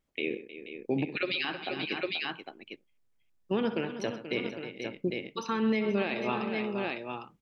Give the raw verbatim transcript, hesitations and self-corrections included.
っていう目論見があったんだけど、飲まなくなっちゃって、ここさんねんぐらいは、